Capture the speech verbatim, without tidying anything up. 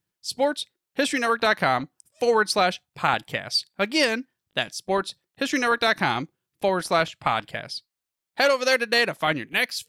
sportshistorynetwork.com forward slash podcasts. Again, that's sportshistorynetwork.com forward slash podcasts. Head over there today to find your next